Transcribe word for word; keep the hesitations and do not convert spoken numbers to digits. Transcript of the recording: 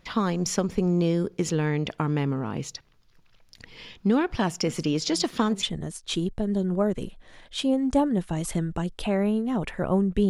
time something new is learned or memorized. Neuroplasticity is just a fancy as cheap and unworthy. She indemnifies him by carrying out her own being.